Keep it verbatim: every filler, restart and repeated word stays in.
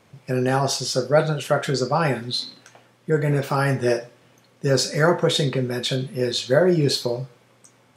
in analysis of resonance structures of ions, you're going to find that this arrow pushing convention is very useful